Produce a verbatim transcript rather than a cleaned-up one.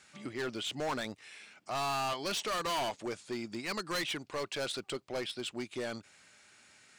you here this morning. Uh, let's start off with the, the immigration protest that took place this weekend.